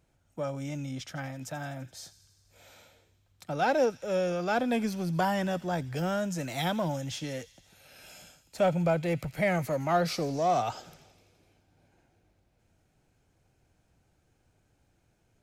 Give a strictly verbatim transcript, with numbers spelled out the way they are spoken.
while we in these trying times. A lot of uh, a lot of niggas was buying up like guns and ammo and shit, talking about they preparing for martial law.